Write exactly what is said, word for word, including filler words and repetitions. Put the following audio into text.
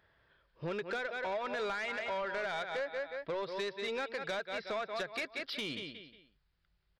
हुनकर ऑनलाइन ऑर्डरक प्रोसेसिंगक गति सँ चकित छी।